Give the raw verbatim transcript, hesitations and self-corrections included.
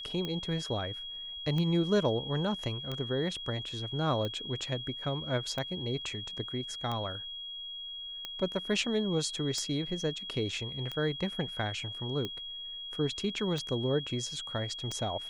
came into his life, and he knew little or nothing of the various branches of knowledge which had become of second nature to the Greek scholar. But the fisherman was to receive his education in a very different fashion from Luke, for his teacher was the Lord Jesus Christ himself.